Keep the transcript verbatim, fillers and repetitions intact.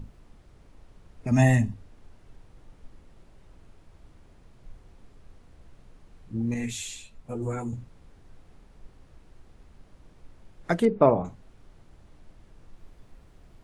تمام. ماشي، حلو أوي. اكيد طبعا.